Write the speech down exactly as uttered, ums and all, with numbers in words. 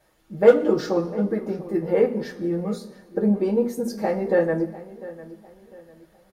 Wenn du schon unbedingt den Helden spielen musst, bring wenigstens keine deiner mit.